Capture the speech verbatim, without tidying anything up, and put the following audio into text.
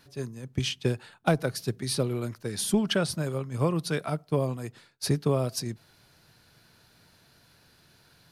Nepíšte, aj tak ste písali len k tej súčasnej, veľmi horúcej, aktuálnej situácii.